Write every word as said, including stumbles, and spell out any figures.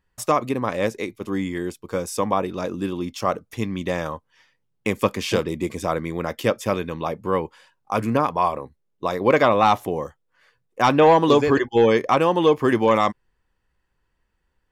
stopped getting my ass ate for three years because somebody like literally tried to pin me down and fucking shove their dick inside of me when I kept telling them like, bro, I do not bottom. Like, what I gotta lie for? I know I'm a little pretty boy. I know I'm a little pretty boy, and I'm